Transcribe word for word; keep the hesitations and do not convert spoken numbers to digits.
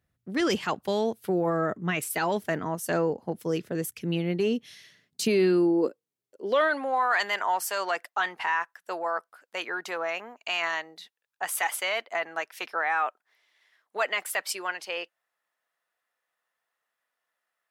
really helpful for myself and also hopefully for this community to learn more and then also like unpack the work that you're doing and assess it and like figure out what next steps you want to take.